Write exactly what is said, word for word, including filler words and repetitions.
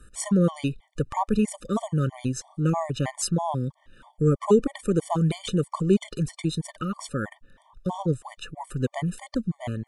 Similarly, the properties of other nunneries, large and small, were appropriate for the foundation of collegiate institutions at Oxford, all of which were for the benefit of men